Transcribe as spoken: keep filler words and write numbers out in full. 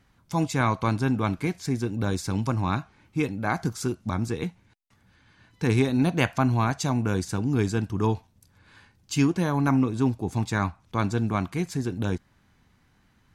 Phong trào toàn dân đoàn kết xây dựng đời sống văn hóa hiện đã thực sự bám rễ, thể hiện nét đẹp văn hóa trong đời sống người dân thủ đô. Chiếu theo năm nội dung của phong trào toàn dân đoàn kết xây dựng đời